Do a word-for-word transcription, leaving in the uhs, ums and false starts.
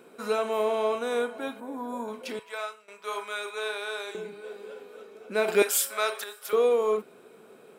زمانه بگو که گندم ری نه قسمت تو